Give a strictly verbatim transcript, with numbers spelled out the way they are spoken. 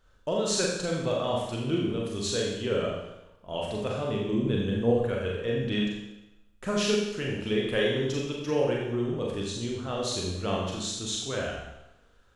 On a September afternoon of the same year, after the honeymoon in Minorca had ended, Cushat Prinkly came into the drawing-room of his new house in Grantchester Square.